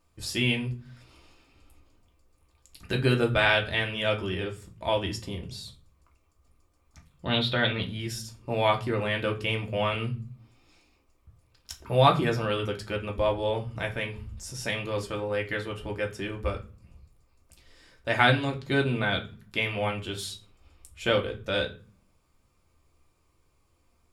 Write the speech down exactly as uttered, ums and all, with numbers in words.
We've seen the good, the bad, and the ugly of all these teams. We're going to start in the East. Milwaukee, Orlando, game one. Milwaukee hasn't really looked good in the bubble. I think it's the same goes for the Lakers, which we'll get to, but they hadn't looked good, and that game one just showed it, that